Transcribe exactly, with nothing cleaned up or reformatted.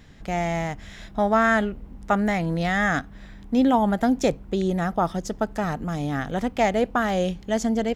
แกเพราะว่าตำแหน่งเนี้ยนี่รอมาตั้งเจ็ดปีนะกว่าเขาจะประกาศใหม่อ่ะแล้วถ้าแกได้ไปแล้วฉันจะได้